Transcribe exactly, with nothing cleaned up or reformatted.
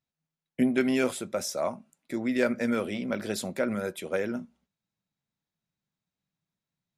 Une demi-heure se passa, que William Emery, malgré son calme naturel